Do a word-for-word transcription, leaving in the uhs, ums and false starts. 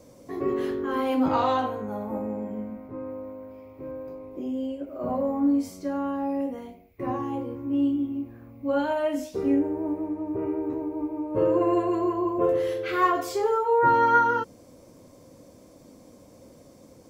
I'm all alone. The only star that guided me was you. How to